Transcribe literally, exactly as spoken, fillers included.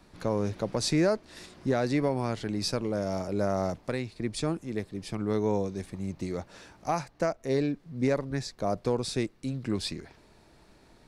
de discapacidad, y allí vamos a realizar la, la preinscripción y la inscripción luego definitiva, hasta el viernes catorce inclusive.